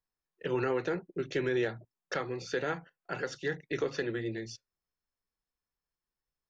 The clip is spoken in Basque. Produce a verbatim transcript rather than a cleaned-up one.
Egun hauetan Wikimedia Commonsera argazkiak igotzen ibili naiz.